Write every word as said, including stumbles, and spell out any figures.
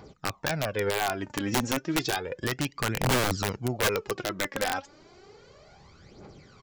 Appena arriverà l'intelligenza artificiale, le piccole news Google potrebbe creare.